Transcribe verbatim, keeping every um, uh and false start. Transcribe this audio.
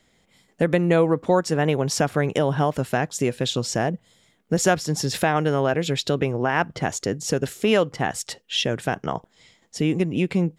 There have been no reports of anyone suffering ill health effects, the officials said. The substances found in the letters are still being lab tested, so the field test showed fentanyl. So you can you can